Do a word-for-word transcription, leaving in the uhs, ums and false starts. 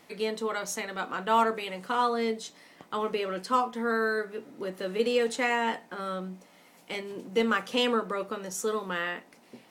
Again, to what I was saying about my daughter being in college, I want to be able to talk to her with a video chat. Um, and then my camera broke on this little Mac.